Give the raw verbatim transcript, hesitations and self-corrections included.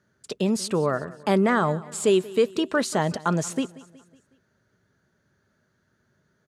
in-store. And now, save fifty percent on the Sleep...